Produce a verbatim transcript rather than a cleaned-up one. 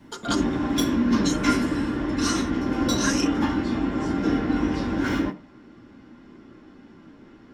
あ、はい。